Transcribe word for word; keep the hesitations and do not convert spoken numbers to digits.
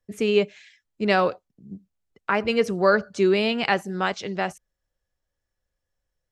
See, you know, I think it's worth doing as much investment